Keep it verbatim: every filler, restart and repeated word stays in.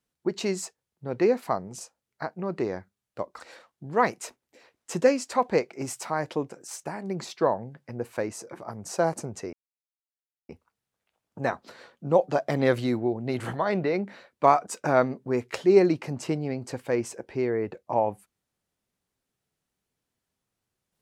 which is Nordea Funds at nordea dot com. Right, today's topic is titled Standing Strong in the Face of Uncertainty. Now, not that any of you will need reminding, but um, we're clearly continuing to face a period of